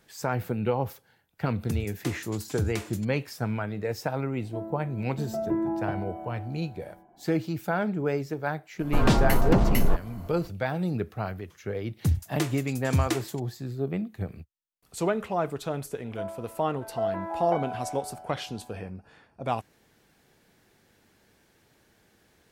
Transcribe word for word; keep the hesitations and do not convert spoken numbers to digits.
siphoned off company officials so they could make some money. Their salaries were quite modest at the time, or quite meager. So he found ways of actually diverting them, both banning the private trade and giving them other sources of income. So when Clive returns to England for the final time, Parliament has lots of questions for him about